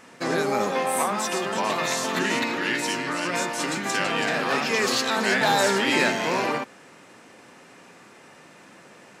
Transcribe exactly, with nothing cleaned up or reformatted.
Monster Boss three crazy friends to tell you. I guess I need diarrhea.